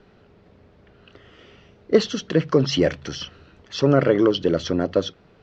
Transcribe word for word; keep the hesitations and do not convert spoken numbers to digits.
Estos tres conciertos son arreglos de las sonatas